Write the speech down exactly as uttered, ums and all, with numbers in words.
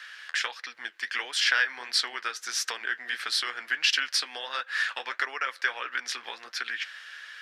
geschachtelt mit den Glasscheiben und so, dass das dann irgendwie versuchen, windstill zu machen. Aber gerade auf der Halbinsel war es natürlich